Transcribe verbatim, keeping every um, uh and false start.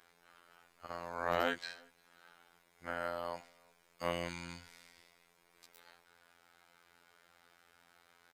Alright. Now, um...